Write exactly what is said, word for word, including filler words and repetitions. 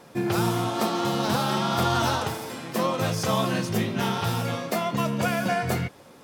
Ah, corazones binados.